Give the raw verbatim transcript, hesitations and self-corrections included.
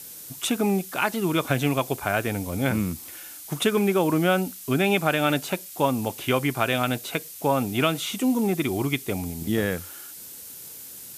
국채금리까지도 우리가 관심을 갖고 봐야 되는 거는 음. 국채금리가 오르면 은행이 발행하는 채권, 뭐 기업이 발행하는 채권 이런 시중금리들이 오르기 때문입니다. 예.